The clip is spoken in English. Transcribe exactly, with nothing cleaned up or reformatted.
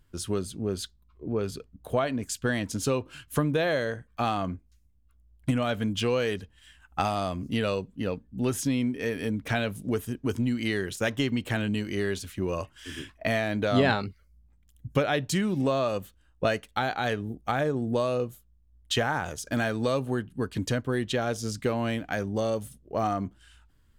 was was was quite an experience. And so from there, um, you know, I've enjoyed, um, you know, you know, listening and, and kind of with with new ears. That gave me kind of new ears, if you will. And um, yeah, but I do love, like, I I I love jazz, and I love where where contemporary jazz is going. I love um,